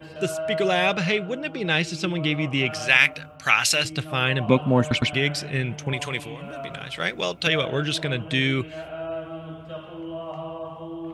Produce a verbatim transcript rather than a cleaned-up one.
The Speaker Lab. Hey, wouldn't it be nice if someone gave you the exact process to find and book more gigs in twenty twenty-four? That'd be nice, right? Well, I'll tell you what, we're just going to do